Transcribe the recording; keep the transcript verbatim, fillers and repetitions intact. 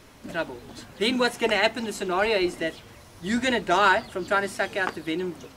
trouble. Then what's going to happen, the scenario is that you're going to die from trying to suck out the venom